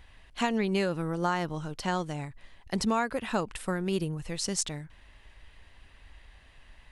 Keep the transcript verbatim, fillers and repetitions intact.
Henry knew of a reliable hotel there, and Margaret hoped for a meeting with her sister.